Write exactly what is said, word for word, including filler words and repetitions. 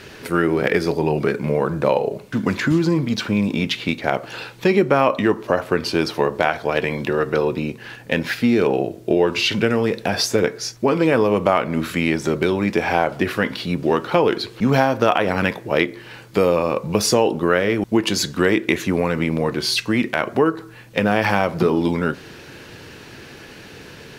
through is a little bit more dull. When choosing between each keycap, think about your preferences for backlighting, durability, and feel, or just generally aesthetics. One thing I love about Nufy is the ability to have different keyboard colors. You have the Ionic White, the Basalt Gray, which is great if you want to be more discreet at work, and I have the Lunar.